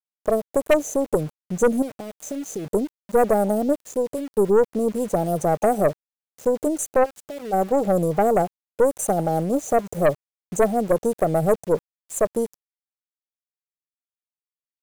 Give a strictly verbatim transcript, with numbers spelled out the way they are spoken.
practical shooting, जिन्हें action shooting या dynamic shooting के रूप में भी जाना जाता है, शूटिंग स्पोर्ट्स पर लागू होने वाला एक सामान्य शब्द है जहां गति का महत्व सटीक